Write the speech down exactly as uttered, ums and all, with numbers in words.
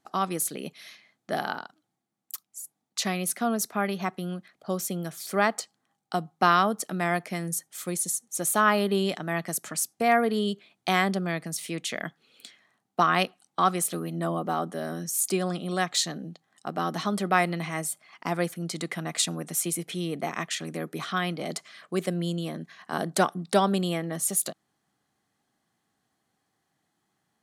obviously, the Chinese Communist Party have been posing a threat about Americans' free society, America's prosperity, and Americans' future. By, obviously, we know about the stealing election, about the Hunter Biden has everything to do connection with the C C P, that actually they're behind it with the Minion, uh, do- Dominion system.